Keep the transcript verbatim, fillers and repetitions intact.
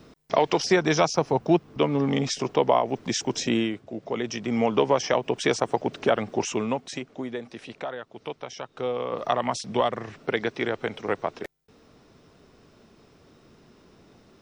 Autopsia deja s-a făcut. Domnul ministru Toba a avut discuții cu colegii din Moldova și autopsia s-a făcut chiar în cursul nopții, cu identificarea cu tot, așa că a rămas doar pregătirea pentru repatriere.